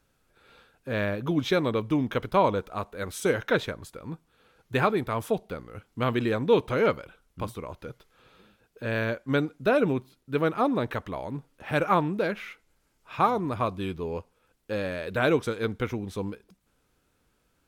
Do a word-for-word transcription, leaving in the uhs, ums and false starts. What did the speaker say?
eh, godkännande av domkapitalet att en söka tjänsten. Det hade inte han fått ännu, men han ville ändå ta över pastoratet. Eh, men däremot, det var en annan kaplan, herr Anders, han hade ju då, eh, det här är också en person som